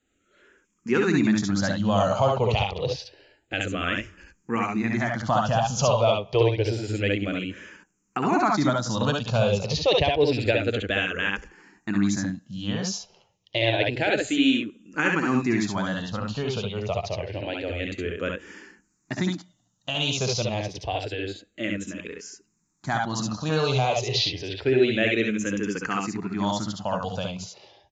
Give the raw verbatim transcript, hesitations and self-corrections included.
The other thing you mentioned was that you are a hardcore capitalist, as am I. We're on the Indie Hackers podcast. It's all about building businesses and making money. I want to talk to you about this a little bit because I just feel like capitalism has gotten such a bad rap in recent years. And I can kind of see, I have my own theories for why that is, but I'm curious what your thoughts are if you don't mind going into it. But I think any system has its positives and its negatives. Capitalism clearly has issues. There's clearly negative incentives that cause people to do all sorts of horrible things.